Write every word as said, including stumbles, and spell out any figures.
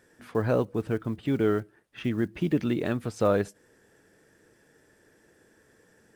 for help with her computer, she repeatedly emphasized